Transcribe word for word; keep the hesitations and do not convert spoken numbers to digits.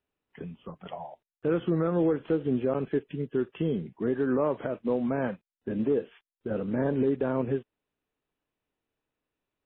didn't stop at all. Let us remember what it says in John fifteen thirteen. Greater love hath no man than this, that a man lay down his